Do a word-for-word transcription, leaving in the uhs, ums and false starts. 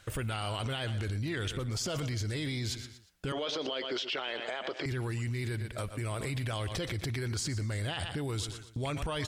for now. I mean, I haven't been in years, but in the seventies and eighties, there wasn't like this giant amphitheater where you needed a, you know, an eighty dollars ticket to get in to see the main act. It was one price